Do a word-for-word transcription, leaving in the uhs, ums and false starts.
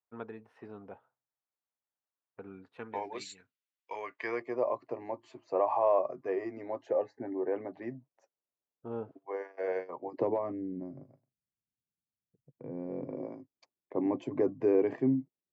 مدريد السيزون ده في هو الشامبيونز ليج بُص، يعني. هو كده، كده أكتر ماتش بصراحة ضايقني ماتش أرسنال وريال مدريد، آه. و وطبعًا آآ كان ماتش بجد رخم.